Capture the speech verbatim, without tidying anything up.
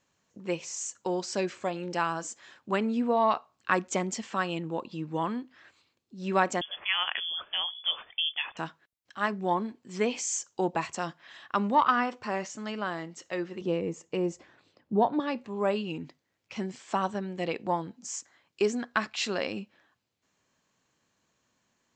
this also framed as when you are identifying what you want, you identify I want this or better. And what I've personally learned over the years is what my brain can fathom that it wants isn't actually